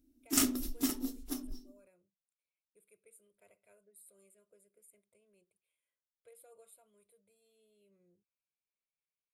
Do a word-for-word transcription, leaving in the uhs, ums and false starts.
Cara, uma coisa de casa agora, eu fiquei pensando, cara, a casa dos sonhos é uma coisa que eu sempre tenho em mente. O pessoal gosta muito de